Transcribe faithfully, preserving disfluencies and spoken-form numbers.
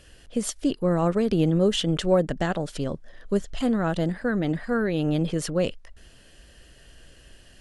His feet were already in motion toward the battlefield, with Penrod and Herman hurrying in his wake.